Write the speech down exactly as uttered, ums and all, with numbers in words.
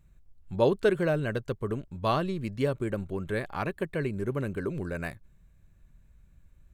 பௌத்தர்களால் நடத்தப்படும் பாலி வித்யாபீடம் போன்ற அறக்கட்டளை நிறுவனங்களும் உள்ளன.